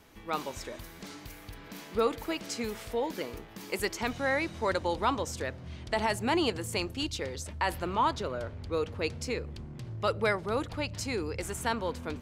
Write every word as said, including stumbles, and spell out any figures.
rumble strip. Roadquake two Folding is a temporary portable rumble strip that has many of the same features as the modular Roadquake two. But where Roadquake two is assembled from